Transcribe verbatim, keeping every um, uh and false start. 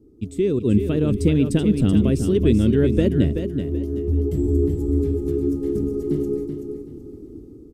You too and fight off Tammy Tum Tum by sleeping under a bed net.